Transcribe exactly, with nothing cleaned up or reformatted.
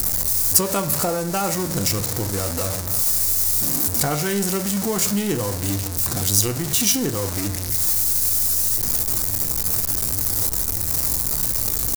Co tam w kalendarzu też odpowiada. Każe jej zrobić głośniej, robi. Każe zrobić ciszej, robi.